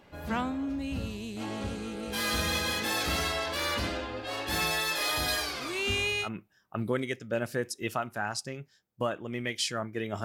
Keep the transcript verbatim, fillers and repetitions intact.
from me. I'm I'm going to get the benefits if I'm fasting, but let me make sure I'm getting one